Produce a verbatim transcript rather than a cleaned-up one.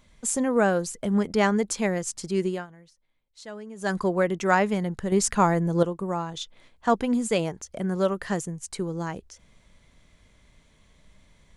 Allison arose and went down the terrace to do the honors, showing his uncle where to drive in and put his car in the little garage, helping his aunt and the little cousins to alight.